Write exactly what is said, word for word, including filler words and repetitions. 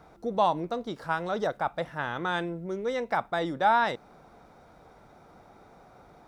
กูบอกมึงต้องกี่ครั้งแล้วอย่ากลับไปหามันมึงก็ยังกลับไปอยู่ได้